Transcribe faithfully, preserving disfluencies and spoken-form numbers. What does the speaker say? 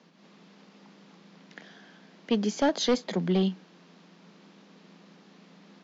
пятьдесят шесть рублей